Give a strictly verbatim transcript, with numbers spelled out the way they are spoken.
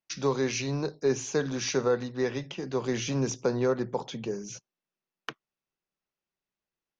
d'origine est celle du cheval ibérique d'origine espagnole et portugaise.